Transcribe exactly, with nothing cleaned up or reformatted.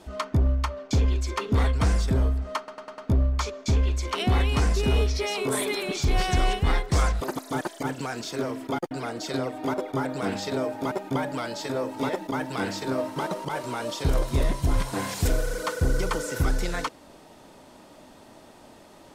Take it to the bad man she love. Take it to the bad man she love. Just wine and shake it to the bad man. Bad man she love. Bad man she love. Bad bad man she love. Bad bad man she love. Bad bad man she love. Bad bad man she love. Yeah. Your pussy fat inna.